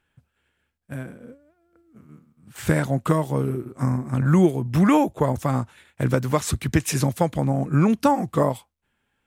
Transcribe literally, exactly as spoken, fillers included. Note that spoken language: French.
euh, faire encore euh, un, un lourd boulot, quoi. Enfin, elle va devoir s'occuper de ses enfants pendant longtemps encore.